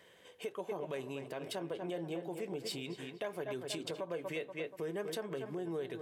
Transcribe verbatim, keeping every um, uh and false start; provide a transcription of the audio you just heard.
Hiện có khoảng bảy nghìn tám trăm bệnh nhân nhiễm covid mười chín đang phải điều trị trong các bệnh viện với năm trăm bảy mươi người được